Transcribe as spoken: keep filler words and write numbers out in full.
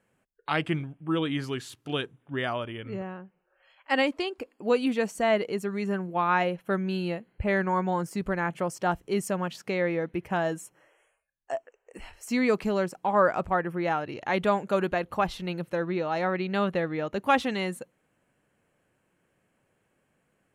I can really easily split reality. And yeah. And I think what you just said is a reason why, for me, paranormal and supernatural stuff is so much scarier, because uh, serial killers are a part of reality. I don't go to bed questioning if they're real. I already know they're real. The question is,